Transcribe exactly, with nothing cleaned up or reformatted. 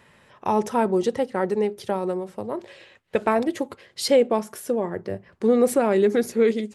altı ay boyunca tekrardan ev kiralama falan. Ve bende çok şey baskısı vardı. Bunu nasıl aileme söyleyeceğim?